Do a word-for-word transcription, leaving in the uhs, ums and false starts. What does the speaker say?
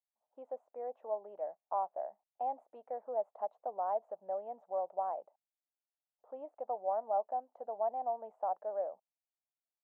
He's a spiritual leader, author, and speaker who has touched the lives of millions worldwide. Please give a warm welcome to the one and only Sadhguru.